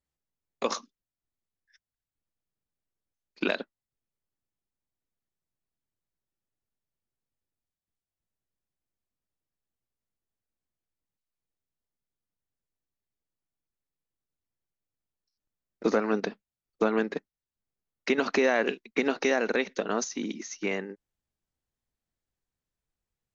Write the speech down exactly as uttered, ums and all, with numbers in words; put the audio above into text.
Ojo, claro. Totalmente, totalmente. ¿Qué nos queda, al- qué nos queda al resto, ¿no? Si, si en,